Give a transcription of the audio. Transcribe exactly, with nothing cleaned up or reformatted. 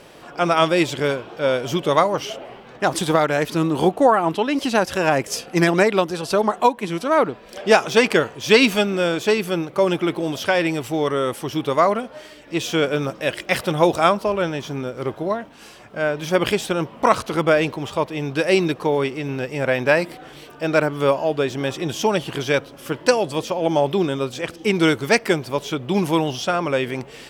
aan de aanwezige uh, Zoeterwouwers. Ja, Zoeterwoude heeft een record aantal lintjes uitgereikt. In heel Nederland is dat zo, maar ook in Zoeterwoude. Ja, zeker. Zeven, uh, zeven koninklijke onderscheidingen voor, uh, voor Zoeterwoude. Is uh, een, echt een hoog aantal en is een uh, record. Uh, dus we hebben gisteren een prachtige bijeenkomst gehad in de Eendenkooi in, uh, in Rijndijk. En daar hebben we al deze mensen in het zonnetje gezet, verteld wat ze allemaal doen. En dat is echt indrukwekkend wat ze doen voor onze samenleving.